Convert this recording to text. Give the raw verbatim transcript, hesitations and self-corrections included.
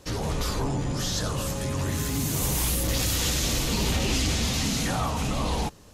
Your true self be revealed. Diablo.